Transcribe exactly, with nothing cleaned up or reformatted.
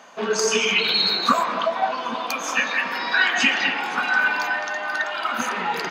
Receiving from Oklahoma Pacific,